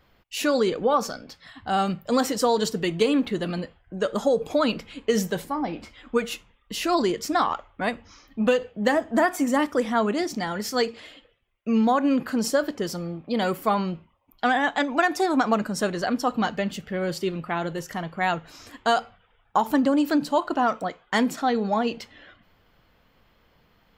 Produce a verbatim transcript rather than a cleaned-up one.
Surely it wasn't, um, unless it's all just a big game to them, and the, the whole point is the fight, which surely it's not, right? But that that's exactly how it is now. It's like modern conservatism, you know, from, and, and when I'm talking about modern conservatism, I'm talking about Ben Shapiro, Steven Crowder, this kind of crowd, uh, often don't even talk about, like, anti-white